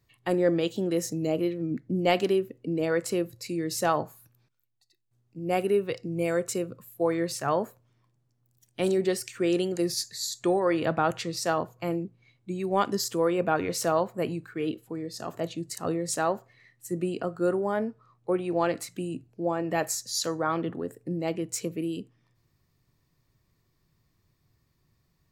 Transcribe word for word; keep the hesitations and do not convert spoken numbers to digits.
and you're making this negative, negative narrative to yourself, negative narrative for yourself, and you're just creating this story about yourself. And do you want the story about yourself that you create for yourself, that you tell yourself, to be a good one? Or do you want it to be one that's surrounded with negativity?